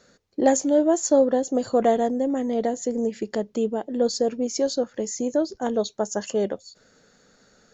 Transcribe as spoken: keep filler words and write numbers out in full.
Las nuevas obras mejorarán de manera significativa los servicios ofrecidos a los pasajeros.